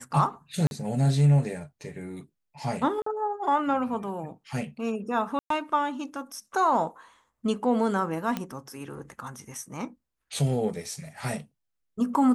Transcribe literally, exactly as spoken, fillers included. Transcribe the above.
すあ、か？そうですね。同じのでやってる。はあい。あー、なるほど。はい。えーじゃあ、フライパン一つと煮込む鍋が一ついるって感じですね。そうですね。はい。煮込む